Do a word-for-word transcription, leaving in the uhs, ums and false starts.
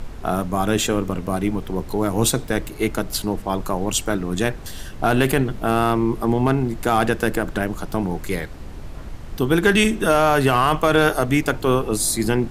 बारिश और बर्फबारी मुतवक्को है। हो सकता है कि एक अद स्नोफॉल का और स्पेल हो जाए, आ, लेकिन अमूमन कहा जाता है कि अब टाइम ख़त्म हो गया है। तो बिल्कुल जी, यहाँ पर अभी तक तो सीज़न